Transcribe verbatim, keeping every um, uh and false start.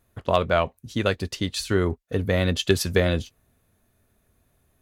talked a lot about, he liked to teach through advantage, disadvantage.